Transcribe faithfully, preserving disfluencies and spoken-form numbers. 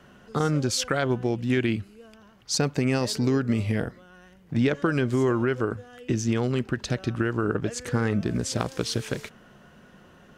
Undescribable beauty. Something else lured me here. The Upper Navua River is the only protected river of its kind in the South Pacific.